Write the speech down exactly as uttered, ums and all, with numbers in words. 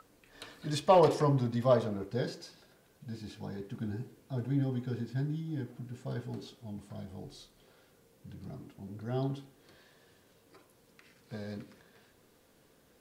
It is powered from the device under test. This is why I took an Arduino, because it's handy. I put the five volts on five volts, the ground on ground. And